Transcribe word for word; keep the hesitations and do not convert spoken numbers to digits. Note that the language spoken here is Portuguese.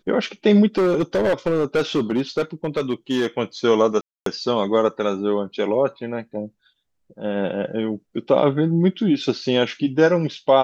Eu acho que tem muita. Eu estava falando até sobre isso, até por conta do que aconteceu lá da seleção, agora trazer o Ancelotti, né, cara? É, eu, eu tava vendo muito isso, assim, acho que deram um espaço